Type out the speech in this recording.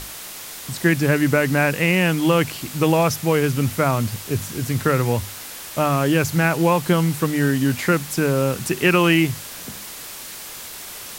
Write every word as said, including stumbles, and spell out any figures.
It's great to have you back, Matt. And look, the lost boy has been found. It's it's incredible. Uh, yes, Matt, welcome from your, your trip to, to Italy.